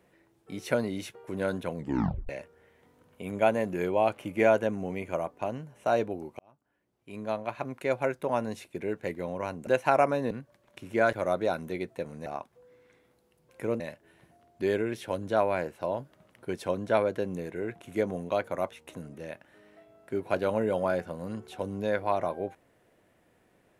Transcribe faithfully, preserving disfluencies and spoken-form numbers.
이천이십구 년 정도에 인간의 뇌와 기계화된 몸이 결합한 사이보그가 인간과 함께 활동하는 시기를 배경으로 한다. 근데 사람에는 기계와 결합이 안 되기 때문에 그런데 뇌를 전자화해서 그 전자화된 뇌를 기계몸과 결합시키는데 그 과정을 영화에서는 전뇌화라고